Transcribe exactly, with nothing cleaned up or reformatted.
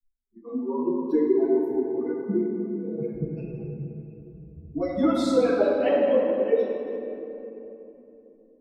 If I'm wrong, take the microphone and correct me. When you said that anybody